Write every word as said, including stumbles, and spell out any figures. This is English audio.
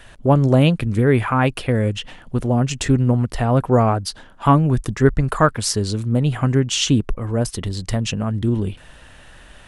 one lank and very high carriage with longitudinal metallic rods hung with the dripping carcasses of many hundred sheep arrested his attention unduly.